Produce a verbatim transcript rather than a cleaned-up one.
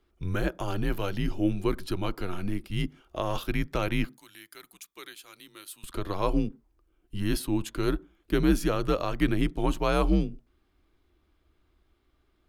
میں آنے والی ہوم ورک جمع کرانے کی آخری تاریخ کو لے کر کچھ پریشانی محسوس کر رہا ہوں، یہ سوچ کر کہ میں زیادہ آگے نہیں پہنچ پایا ہوں۔